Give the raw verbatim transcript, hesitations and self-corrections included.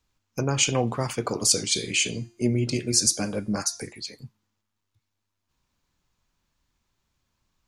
The National Graphical Association immediately suspended mass picketing.